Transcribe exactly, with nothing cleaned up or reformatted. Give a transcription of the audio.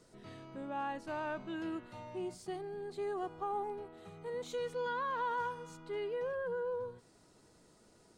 Her eyes are blue, he sends you a poem, and she's lost to you.